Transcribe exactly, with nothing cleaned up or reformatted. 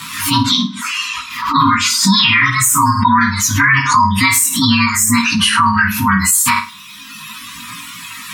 Thank you. Over here, this little board, this vertical, this is the controller for the set.